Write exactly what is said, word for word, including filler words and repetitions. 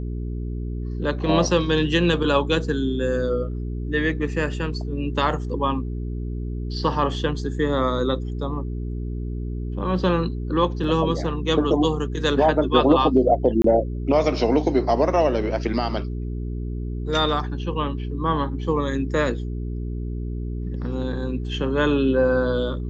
لكن اه. مثلا بنتجنب الأوقات ال- اللي بيبقى فيها شمس، لأن أنت عارف طبعا الصحراء الشمس فيها لا تحتمل. فمثلا الوقت اللي هو مثلا قبل انتوا الظهر كده لحد معظم بعد شغلكم العصر. بيبقى في ال... معظم شغلكم بيبقى بره ولا بيبقى في المعمل؟ لا لا، احنا شغلنا مش في المعمل، احنا شغلنا إنتاج. يعني أنت شغال آه،